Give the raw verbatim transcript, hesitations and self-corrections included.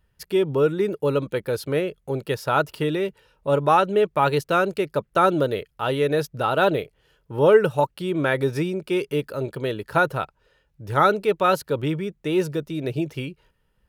के Berlin Olympics में, उनके साथ खेले, और बाद में पाकिस्तान के कप्तान बने, आईएनएस दारा ने, वर्ल्ड हॉकी मैगज़ीन के एक अंक में लिखा था, ध्यान के पास कभी भी तेज़ गति नहीं थी,